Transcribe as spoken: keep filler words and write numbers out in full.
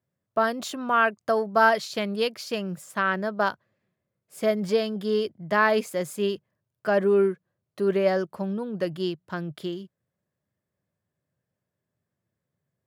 ꯄꯟꯆ mark ꯇꯧꯕ ꯁꯦꯟꯌꯦꯛꯁꯤꯡ ꯁꯥꯅꯕ ꯁꯦꯟꯖꯦꯡꯒꯤ dice ꯑꯁꯤ ꯀꯔꯨꯔ ꯇꯨꯔꯦꯜ ꯈꯣꯡꯅꯨꯡꯗꯒꯤ ꯐꯪꯈꯤ꯫